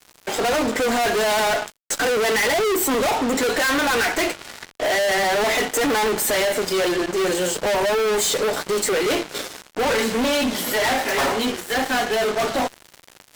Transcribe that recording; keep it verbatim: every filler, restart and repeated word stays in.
فضلت قلت له هذا تقريبا على الصندوق، قلت له كامل غنعطيك أه واحد الثمن بسيط ديال ديال جوج اورو وخديتو عليه وعجبني بزاف عجبني بزاف هذا البرتقال